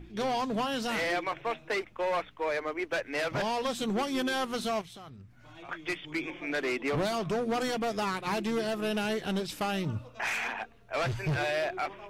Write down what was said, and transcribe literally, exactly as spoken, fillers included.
Go on, why is that? Uh, my first time caller, Scotty. I'm a wee bit nervous. Oh, listen, what are you nervous of, son? I'm just speaking from the radio. Well, don't worry about that. I do it every night and it's fine. Listen, uh, I've